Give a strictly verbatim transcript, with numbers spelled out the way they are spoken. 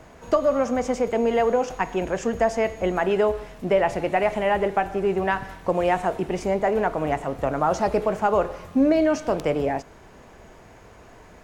todos los meses siete mil euros a quien resulta ser el marido de la secretaria general del partido y de una comunidad y presidenta de una comunidad autónoma. O sea que, por favor, menos tonterías.